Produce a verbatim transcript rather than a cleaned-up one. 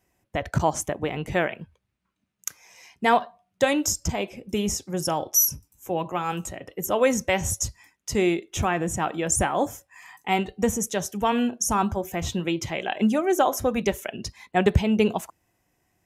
that cost that we're incurring. Now, don't take these results for granted. It's always best to try this out yourself. And this is just one sample fashion retailer. And your results will be different. Now, depending, of